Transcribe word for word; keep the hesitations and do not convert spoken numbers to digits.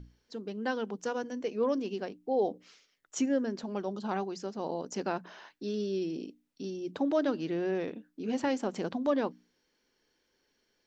좀 맥락을 못 잡았는데 이런 얘기가 있고 지금은 정말 너무 잘하고 있어서 제가 이, 이 통번역 일을 이 회사에서 제가 통번역